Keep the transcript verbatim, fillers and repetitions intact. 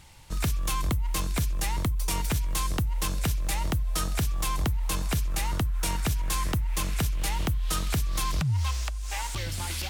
Where's my